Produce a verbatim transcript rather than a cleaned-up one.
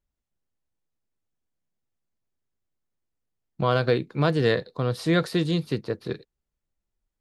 まあなんか、マジで、この数学生人生ってやつ、